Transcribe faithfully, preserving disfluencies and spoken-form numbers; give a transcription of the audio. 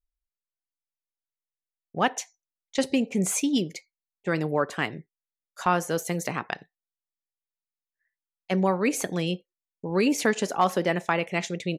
What? Just being conceived during the wartime caused those things to happen. And more recently, research has also identified a connection between